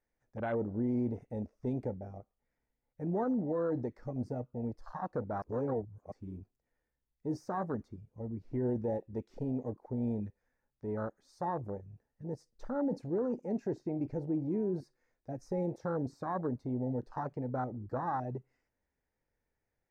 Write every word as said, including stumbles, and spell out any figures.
that I would read and think about. And one word that comes up when we talk about loyalty is sovereignty, or we hear that the king or queen, they are sovereign. And this term, it's really interesting because we use that same term sovereignty when we're talking about God.